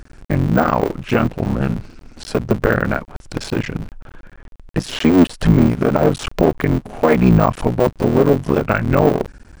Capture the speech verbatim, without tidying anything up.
"And now, gentlemen," said the baronet with decision, "it seems to me that I have spoken quite enough about the little that I know.